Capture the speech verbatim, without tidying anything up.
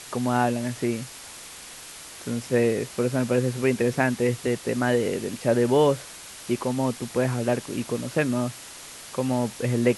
cómo hablan así. Entonces, por eso me parece súper interesante este tema de, del chat de voz y cómo tú puedes hablar y conocer, ¿no? Cómo es el